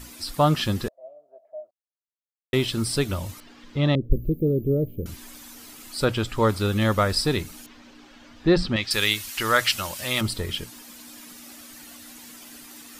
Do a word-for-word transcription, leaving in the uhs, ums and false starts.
its function to aim the transportation signal in a particular direction, such as towards a nearby city. This makes it a directional A M station.